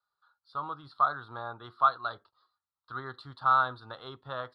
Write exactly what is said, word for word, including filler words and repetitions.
Some of these fighters, man, they fight like three or two times in the Apex,